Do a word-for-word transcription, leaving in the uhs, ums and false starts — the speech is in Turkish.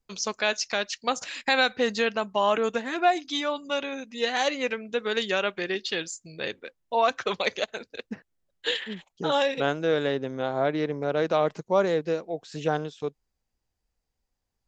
Sokağa çıkar çıkmaz hemen pencereden bağırıyordu. Hemen giy onları diye her yerimde böyle yara bere içerisindeydi. O aklıma geldi. Kes. Ay Ben de öyleydim ya. Her yerim yaraydı. Artık var ya evde oksijenli su